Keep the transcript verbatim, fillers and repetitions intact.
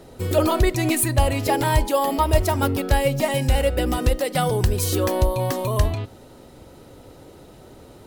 Tono meeting isi dari chana jo mame chama kita eja inerebe mame teja omisho.